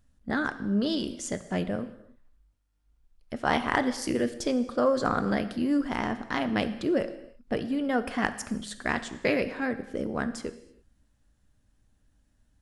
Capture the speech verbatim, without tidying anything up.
"Not me," said Fido. "If I had a suit of tin clothes on like you have, I might do it, but you know cats can scratch very hard if they want to."